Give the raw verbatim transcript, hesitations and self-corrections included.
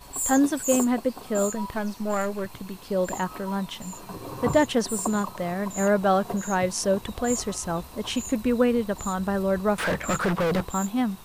Tons of game had been killed, and tons more were to be killed after luncheon. The Duchess was not there, and Arabella contrived so to place herself that she could be waited upon by Lord Rufford, or could wait upon him.